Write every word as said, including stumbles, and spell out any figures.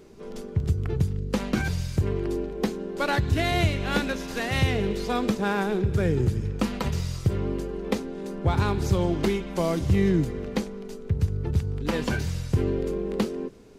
But I can't understand sometimes, baby, why I'm so weak for you. Listen,